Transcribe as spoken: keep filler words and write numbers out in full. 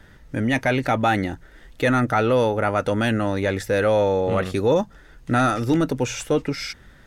με μια καλή καμπάνια και έναν καλό γραβατωμένο γυαλιστερό mm. αρχηγό, να δούμε το ποσοστό τους